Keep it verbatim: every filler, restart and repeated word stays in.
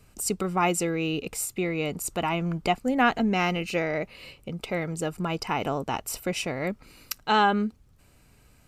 supervisory experience, but I'm definitely not a manager in terms of my title, that's for sure. Um,